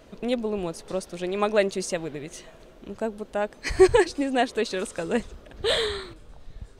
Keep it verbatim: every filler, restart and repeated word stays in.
Не было эмоций, просто уже не могла ничего из себя выдавить. Ну, как бы так. Не знаю, что еще рассказать.